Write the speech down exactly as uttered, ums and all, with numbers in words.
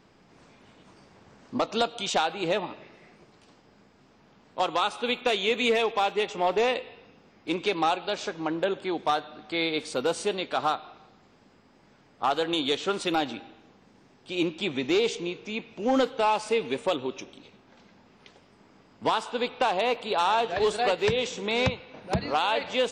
मतलब की शादी है वहां। और वास्तविकता यह भी है उपाध्यक्ष महोदय, इनके मार्गदर्शक मंडल के उपाध्य के एक सदस्य ने कहा, आदरणीय यशवंत सिन्हा जी, कि इनकी विदेश नीति पूर्णता से विफल हो चुकी है। वास्तविकता है कि आज उस प्रदेश में राज्य